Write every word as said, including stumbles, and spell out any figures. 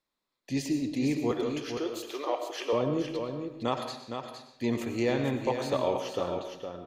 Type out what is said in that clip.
Diese Idee wurde unterstützt und auch beschleunigt nach dem verheerenden Boxeraufstand.